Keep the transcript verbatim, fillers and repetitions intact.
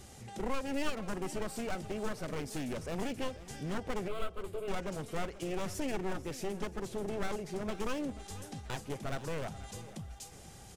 Revivieron, por decirlo así, antiguas rencillas. Enrique no perdió la oportunidad de mostrar y decir lo que siente por su rival, y si no me creen, aquí está la prueba.